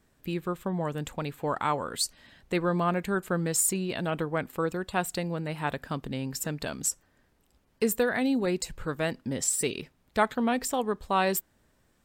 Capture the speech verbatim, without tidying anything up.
fever for more than twenty-four hours. They were monitored for Miss C and underwent further testing when they had accompanying symptoms. Is there any way to prevent Miss C? Doctor Mikesell replies,